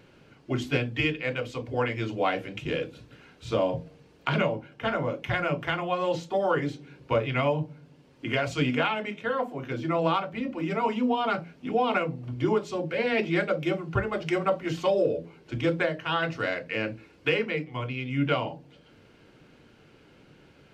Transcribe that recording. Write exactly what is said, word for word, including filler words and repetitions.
which then did end up supporting his wife and kids. So I know, kind of a kind of kind of one of those stories, but you know, you got so you got to be careful, because you know a lot of people, you know, you wanna you wanna do it so bad, you end up giving pretty much giving up your soul to get that contract, and they make money and you don't.